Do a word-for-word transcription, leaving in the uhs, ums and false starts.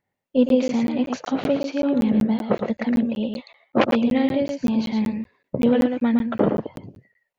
It is an ex officio member of the Committee of the United Nations Development Group.